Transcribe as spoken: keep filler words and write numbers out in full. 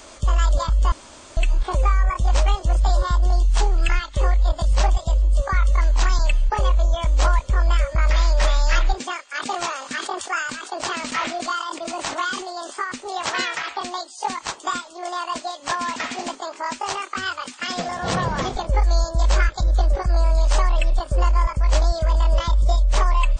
And I guess that because all of your friends wish they had me too. My coat is exquisite, it's far from plain. Whenever you're bored, come out my main lane. I can jump, I can run, I can slide, I can pounce. All you gotta do is grab me and toss me around. I can make sure that you never get bored. If you listen close enough, I have a tiny little roar. You can put me in your pocket, you can put me on your shoulder. You can snuggle up with me when the nights get colder.